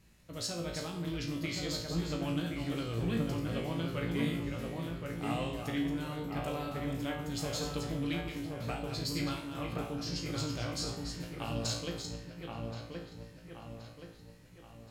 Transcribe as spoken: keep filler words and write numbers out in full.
La passada va acabar amb dues notícies, una de bona i una de dolenta. Una de bona perquè el Tribunal Català de Contractes del Sector Públic va desestimar els recursos presentats als plecs.